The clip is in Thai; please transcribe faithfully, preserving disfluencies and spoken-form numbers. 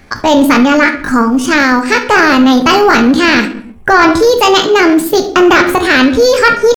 เป็นสัญลักษณ์ของชาวฮักกาในไต้หวันค่ะก่อนที่จะแนะนำสิบอันดับสถานที่ฮอตฮิต